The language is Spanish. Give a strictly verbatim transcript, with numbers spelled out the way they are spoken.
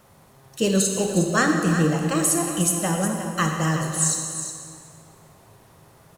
que los ocupantes de la casa estaban atados.